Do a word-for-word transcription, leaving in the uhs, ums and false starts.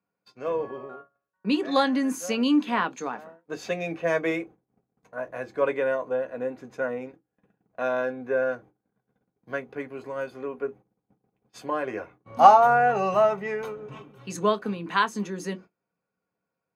Snow. Meet London's singing cab driver. The singing cabbie uh, has got to get out there and entertain and uh, make people's lives a little bit smilier. I love you. He's welcoming passengers in.